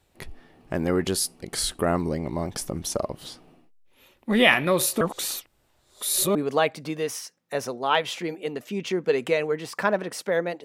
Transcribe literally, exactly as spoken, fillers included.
and they were just like scrambling amongst themselves. Well, yeah, no storks. So we would like to do this as a live stream in the future, but again, we're just kind of an experiment.